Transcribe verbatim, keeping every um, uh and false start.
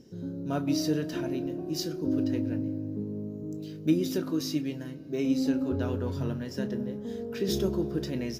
मा बिसोरो थारैनो इसोरखौ फोथायग्रानि बे इसोरखौ सिबिनाय बे इसोरखौ दाव दाव खालामनाय जादों ने ख्रिस्टखौ फोथायनाय